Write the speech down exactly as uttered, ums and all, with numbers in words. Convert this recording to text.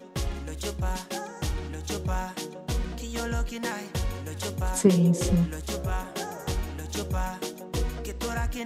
lo chupa, lo chupa, que yo lo que hay, lo chupa, sí, sí. Lo chupa, lo chupa, que tú ahora que